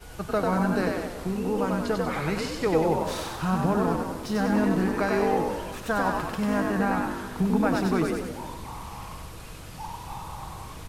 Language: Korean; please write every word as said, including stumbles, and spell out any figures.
었다고 하는데 궁금한 점 많으시죠? 아, 뭘 어찌 하면 될까요? 투자 어떻게 해야 되나 궁금하신 거 있어요?